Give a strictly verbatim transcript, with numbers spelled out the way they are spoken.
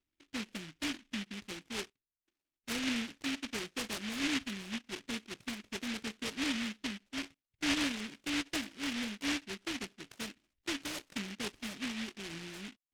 会审定进行投注。由于三十九岁的毛利子男子被指控提供的这些秘密信息，并用于真相滥用公职罪的指控，最高可能被判入狱五年。